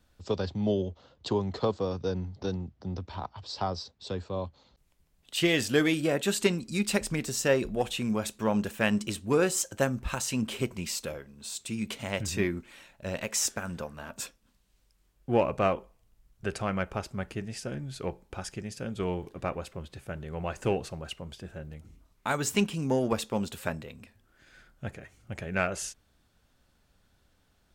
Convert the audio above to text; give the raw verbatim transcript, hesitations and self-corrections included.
I feel there's more to uncover than than than there perhaps has so far. Cheers, Louis. Yeah, Justin, you text me to say watching West Brom defend is worse than passing kidney stones. Do you care mm-hmm. to uh, expand on that? What about the time I passed my kidney stones, or past kidney stones, or about West Brom's defending, or my thoughts on West Brom's defending? I was thinking more West Brom's defending. Okay, okay, no, that's...